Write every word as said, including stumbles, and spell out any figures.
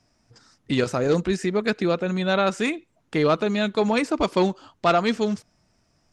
Y yo sabía de un principio que esto iba a terminar así, que iba a terminar como hizo, pues fue un, para mí fue un